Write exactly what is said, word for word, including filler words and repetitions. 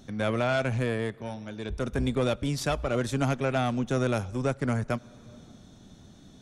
de hablar eh, con el director técnico de APINSA para ver si nos aclara muchas de las dudas que nos están